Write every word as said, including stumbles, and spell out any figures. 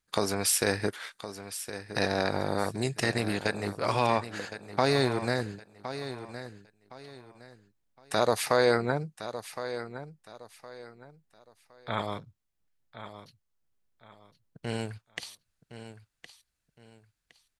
كاظم الساهر. كاظم الساهر. آه مين تاني بيغني ب... آه مين اه تاني بيغني ب... هيا يونان. اه هيا يونان. هيا يونان. تعرف هيا يونان؟ تعرف هيا يونان؟ تعرف هيا يونان؟ تعرف هيا اه يونان؟ اه اه. مم. مم. مم.